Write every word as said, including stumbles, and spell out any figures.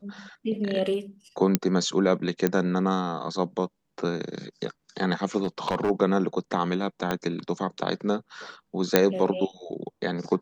إذن يا ريت. كنت مسؤول قبل كده ان انا اظبط آه، يعني حفلة التخرج انا اللي كنت عاملها بتاعة الدفعة بتاعتنا، وزائد يا برضو ريت. يعني كنت